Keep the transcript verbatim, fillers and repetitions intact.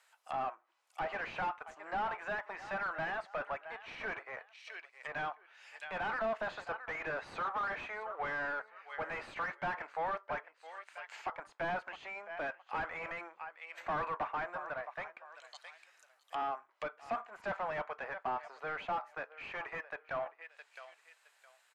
Um, I hit a shot that's not exactly center mass, but like it should hit, you know? And I don't know if that's just a beta server issue where when they strafe back and forth, like fucking spaz machine, that I'm aiming farther behind them than I think. Um, but something's definitely up with the hitboxes. There are shots that should hit that don't.